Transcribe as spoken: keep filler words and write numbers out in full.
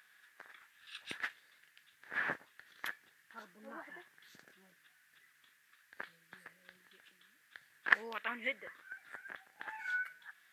اوه عطاني هده